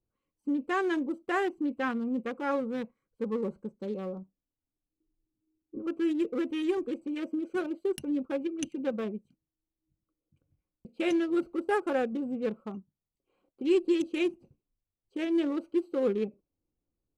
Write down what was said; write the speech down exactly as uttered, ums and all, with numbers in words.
Сметана, густая сметана, не такая уже, чтобы ложка стояла. Вот в этой емкости я смешала все, что необходимо еще добавить. Чайную ложку сахара без верха. Третья часть чайной ложки соли.